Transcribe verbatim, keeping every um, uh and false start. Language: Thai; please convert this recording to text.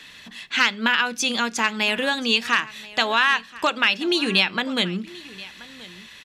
หันมาเอาจริงเอาจังในเรื่องนี้ค่ะแต่ว่ากฎหมายที่มีอยู่เนี่ยมันเหมือน